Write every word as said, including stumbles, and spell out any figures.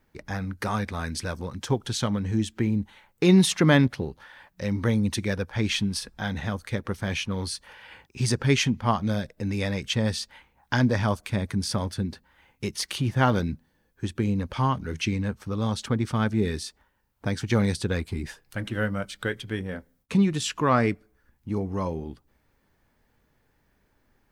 and guidelines level and talk to someone who's been instrumental in bringing together patients and healthcare professionals. He's a patient partner in the N H S and a healthcare consultant. It's Keith Allen, who's been a partner of Gina for the last twenty-five years. Thanks for joining us today, Keith. Thank you very much. Great to be here. Can you describe your role?